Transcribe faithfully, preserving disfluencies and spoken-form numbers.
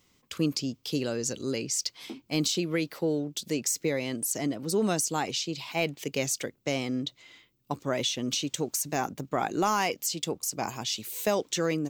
twenty kilos at least, and she recalled the experience, and it was almost like she'd had the gastric band operation. She talks about the bright lights. She talks about how she felt during the